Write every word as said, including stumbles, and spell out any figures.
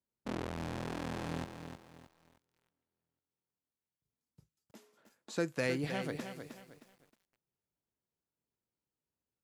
So there you have it.